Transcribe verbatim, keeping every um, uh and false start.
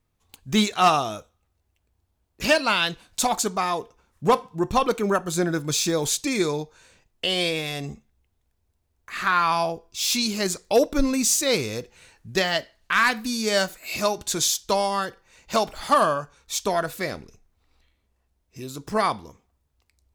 The uh, headline talks about Rep- Republican Representative Michelle Steele and how she has openly said that I V F helped to start, helped her start a family. Here's the problem.